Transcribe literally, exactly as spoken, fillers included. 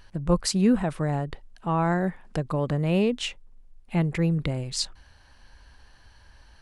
The books you have read are The Golden Age and Dream Days.